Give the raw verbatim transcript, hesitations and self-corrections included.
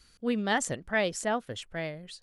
We mustn't pray selfish prayers.